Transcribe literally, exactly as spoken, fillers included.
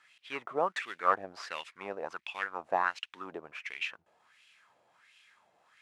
He had grown to regard himself merely as a part of a vast blue demonstration.